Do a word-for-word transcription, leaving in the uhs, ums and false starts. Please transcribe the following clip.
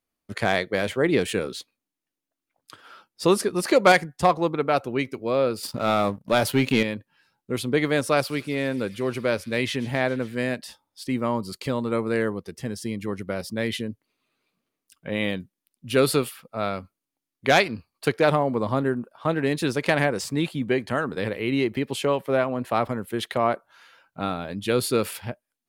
Kayak Bash radio shows. So let's go, let's go back and talk a little bit about the week that was uh, last weekend. There's some big events last weekend. The Georgia Bass Nation had an event. Steve Owens is killing it over there with the Tennessee and Georgia Bass Nation. And Joseph uh, Guyton took that home with one hundred, one hundred inches. They kind of had a sneaky big tournament. They had eighty-eight people show up for that one, five hundred fish caught. Uh, and Joseph